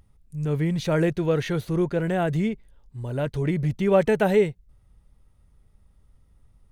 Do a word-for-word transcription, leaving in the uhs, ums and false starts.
नवीन शाळेत वर्ष सुरू करण्याआधी मला थोडी भीती वाटत आहे.